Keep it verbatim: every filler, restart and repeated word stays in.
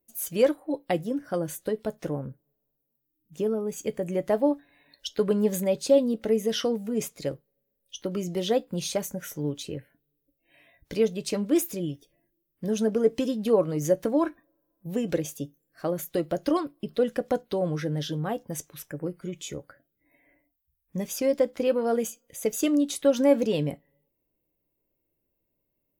Сверху один холостой патрон. Делалось это для того, чтобы невзначай не произошел выстрел, чтобы избежать несчастных случаев. Прежде чем выстрелить, нужно было передернуть затвор, выбросить холостой патрон и только потом уже нажимать на спусковой крючок. На все это требовалось совсем ничтожное время.